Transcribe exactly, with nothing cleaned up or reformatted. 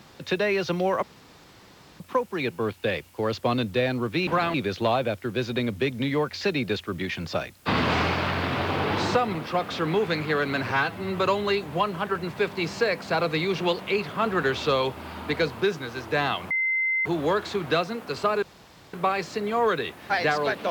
Today is a more appropriate birthday. Correspondent Dan Ravine Brown is live after visiting a big New York City distribution site. Some trucks are moving here in Manhattan, but only one hundred fifty-six out of the usual eight hundred or so because business is down. Who works, who doesn't, decided by seniority. Daryl